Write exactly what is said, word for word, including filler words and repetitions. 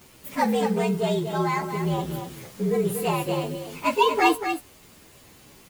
Come in one day, go out the next. Really sad, eh? I think my